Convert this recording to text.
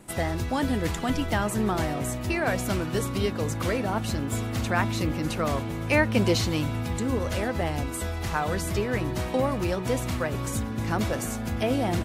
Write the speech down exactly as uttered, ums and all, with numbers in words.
than one hundred twenty thousand miles. Here are some of this vehicle's great options: traction control, air conditioning, dual airbags, power steering, four-wheel disc brakes, compass, A M